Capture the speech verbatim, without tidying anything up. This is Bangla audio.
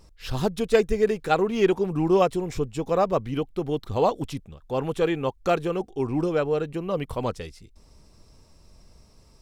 সাহায্য চাইতে গেলেই কারুরই এরকম রূঢ় আচরণ সহ্য করা বা বিরক্ত বোধ হওয়া উচিত নয়। কর্মচারীর ন্যক্কারজনক ও রূঢ় ব্যবহারের জন্য আমি ক্ষমা চাইছি।